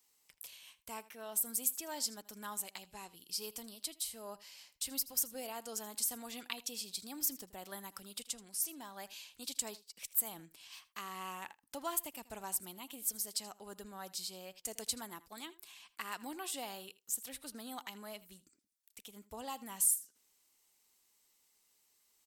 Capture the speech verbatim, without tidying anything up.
tak som zistila, že ma to naozaj aj baví. Že je to niečo, čo, čo mi spôsobuje radosť a na čo sa môžem aj tešiť. Že nemusím to brať len ako niečo, čo musím, ale niečo, čo aj chcem. A to bola taká prvá zmena, kedy som sa začala uvedomovať, že to je to, čo ma naplňa. A možno, že aj sa trošku zmenilo aj moje, taký ten pohľad na